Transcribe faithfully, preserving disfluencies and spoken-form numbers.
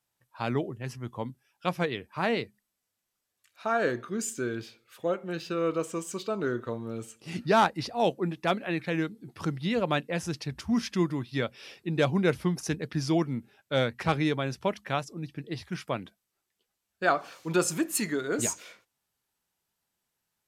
Hallo und herzlich willkommen, Raphael. Hi. Hi, grüß dich. Freut mich, äh, dass das zustande gekommen ist. Ja, ich auch. Und damit eine kleine Premiere, mein erstes Tattoo-Studio hier in der hundertfünfzehn Episoden äh, Karriere meines Podcasts und ich bin echt gespannt. Ja, und das Witzige ist, Ja.